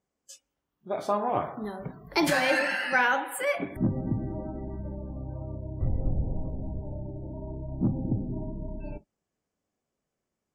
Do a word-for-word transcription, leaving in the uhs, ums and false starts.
Does that sound right? No. Anyway, round six.